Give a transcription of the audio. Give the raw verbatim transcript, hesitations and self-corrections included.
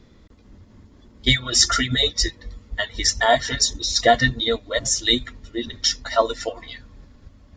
He was cremated, and his ashes were scattered near Westlake Village, California.